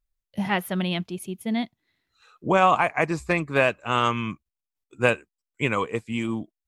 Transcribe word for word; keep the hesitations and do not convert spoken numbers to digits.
has so many empty seats in it? Well, I, I just think that um, that, you know, if you